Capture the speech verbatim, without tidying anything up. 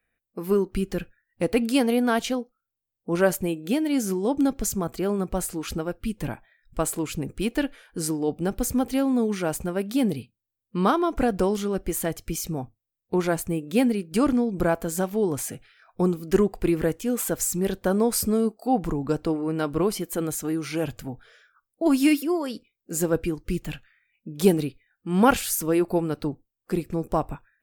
— выл Питер. «Это Генри начал». Ужасный Генри злобно посмотрел на послушного Питера. Послушный Питер злобно посмотрел на ужасного Генри. Мама продолжила писать письмо. Ужасный Генри дернул брата за волосы. Он вдруг превратился в смертоносную кобру, готовую наброситься на свою жертву. «Ой-ой-ой!» – завопил Питер. «Генри, марш в свою комнату!» – крикнул папа.